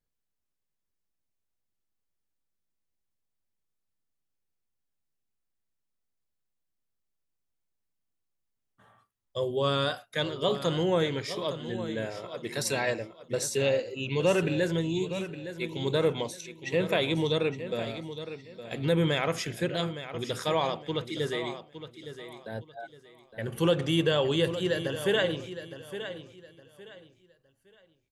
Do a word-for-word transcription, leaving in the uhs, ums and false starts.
هو كان غلطة ان هو يمشوه قبل ال- قبل كأس العالم، بس المدرب اللي لازم يجي يكون مدرب مصري. مش هينفع يجيب مدرب اجنبي ما يعرفش الفرقة ويدخله على بطولة تقيلة زي دي. ده- ده- يعني بطولة جديدة وهي تقيلة، ده الفرق